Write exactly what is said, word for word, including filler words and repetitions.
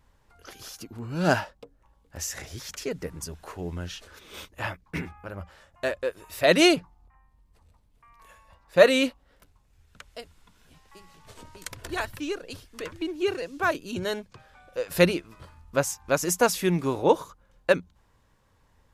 Riecht, uh, was riecht hier denn so komisch? Äh, warte mal. Äh, äh, Freddy? Freddy? Äh, ja, hier, ich bin hier bei Ihnen. Äh, Freddy, was, was ist das für ein Geruch? Ähm,